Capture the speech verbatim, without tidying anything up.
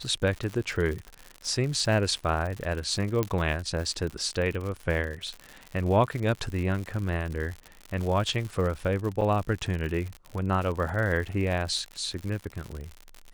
suspected the truth, seemed satisfied at a single glance as to the state of affairs, and walking up to the young commander and watching for a favorable opportunity, when not overheard, he asked significantly,